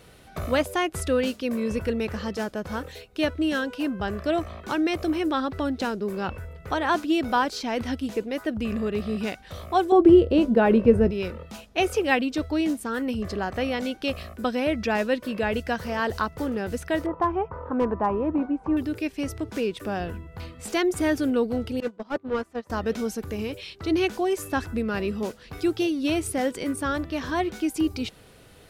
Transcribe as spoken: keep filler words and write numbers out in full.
West side story के musical में कहा जाता था कि अपनी आंखें बंद करो और मैं तुम्हें वहां पहुंचा दूंगा, और अब ये बात शायद हकीकत में तब्दील हो रही है, और वो भी एक गाड़ी के जरिए। ऐसी गाड़ी जो कोई इंसान नहीं चलाता, यानी कि बगैर ड्राइवर की गाड़ी का ख्याल आपको नर्वस कर देता है? हमें बताइए बीबीसी उर्दू के फेसबुक पेज पर। स्टेम सेल्स उन लोगों के लिए बहुत मुअस्सर साबित हो सकते हैं जिन्हें कोई सख्त बीमारी हो, क्योंकि ये सेल्स इंसान के हर किसी टिश्यू